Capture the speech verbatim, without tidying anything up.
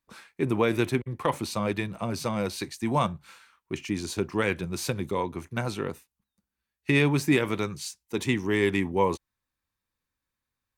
in the way that had been prophesied in Isaiah sixty-one, which Jesus had read in the synagogue of Nazareth. Here was the evidence that he really was